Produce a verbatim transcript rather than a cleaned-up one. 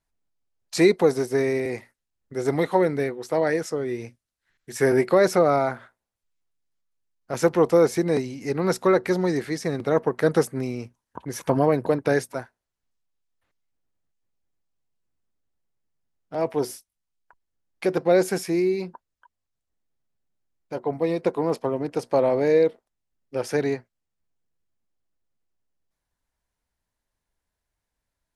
Sí, pues desde, desde muy joven le gustaba eso y, y se dedicó a eso, a, a ser productor de cine y en una escuela que es muy difícil entrar porque antes ni, ni se tomaba en cuenta esta. Ah, pues, ¿qué te parece si te acompaño ahorita con unas palomitas para ver la serie?